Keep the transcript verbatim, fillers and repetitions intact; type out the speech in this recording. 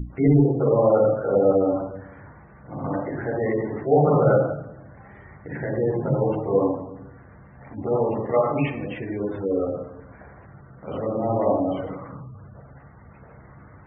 действовала, исходя из опыта, исходя из того, что было уже пропущено через жернова наших